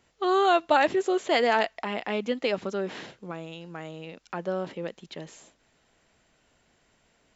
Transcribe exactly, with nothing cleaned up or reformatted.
oh but I feel so sad that I I I didn't take a photo with my my other favourite teachers